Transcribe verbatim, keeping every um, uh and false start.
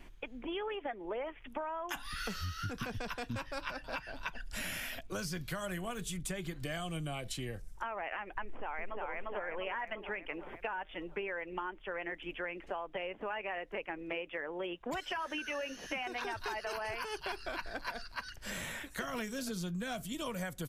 Do you even lift, bro? Listen, Carly, why don't you take it down a notch here? All right, I'm I'm sorry. I'm, I'm sorry. I'm a little early. I've been drinking scotch and beer and Monster Energy drinks all day, so I got to take a major leak, which I'll be doing standing up, by the way. Carly, this is enough. You don't have to